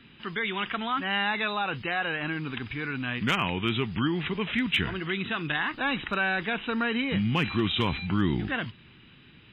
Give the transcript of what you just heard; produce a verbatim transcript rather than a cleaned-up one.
For beer, you want to come along? Nah, I got a lot of data to enter into the computer tonight. Now there's a brew for the future. Want me to bring you something back? Thanks, but I got some right here. Microsoft Brew. You got a